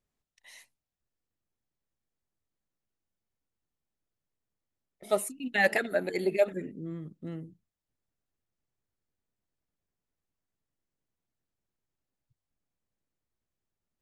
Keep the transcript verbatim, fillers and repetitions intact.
فصيل كم اللي جنب. مم. مم.